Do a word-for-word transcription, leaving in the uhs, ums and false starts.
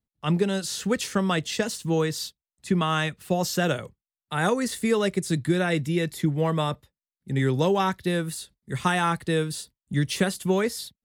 I'm going to switch from my chest voice to my falsetto. I always feel like it's a good idea to warm up, you know, your low octaves, your high octaves, your chest voice,